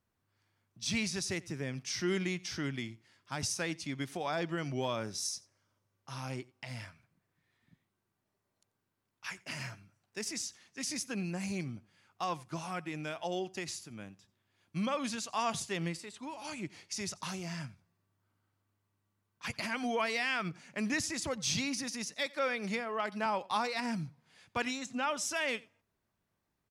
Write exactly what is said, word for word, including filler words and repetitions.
Jesus said to them, truly, truly, I say to you, before Abraham was, I am. I am. This is, this is the name of God in the Old Testament. Moses asked him, he says, who are you? He says, I am. I am who I am. And this is what Jesus is echoing here right now. I am. But he is now saying,